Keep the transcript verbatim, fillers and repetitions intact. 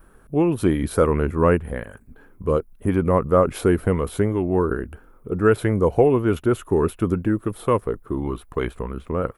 Wolsey sat on his right hand, but he did not vouchsafe him a single word, addressing the whole of his discourse to the Duke of Suffolk, who was placed on his left.